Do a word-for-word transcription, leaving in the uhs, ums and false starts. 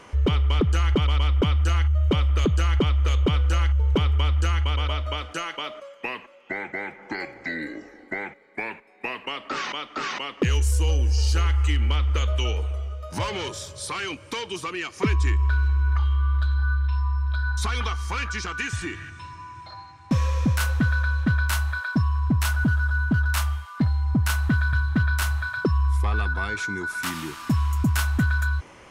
Eu sou o Jaque Matador. Vamos, saiam todos da minha frente. Saiam da frente, já disse. Fala baixo, meu filho.